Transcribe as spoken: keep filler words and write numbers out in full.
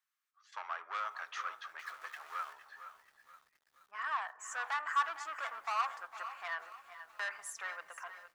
For my work, I try to make a better world. Yeah, so then how did you get involved with Japan? Their history with the country?